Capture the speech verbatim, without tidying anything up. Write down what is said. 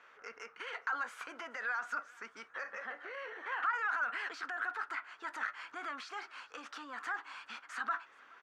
Allah senden de razı olsun. Hadi bakalım ışıkları kapat da yatak. Ne demişler? Erken yatan sabah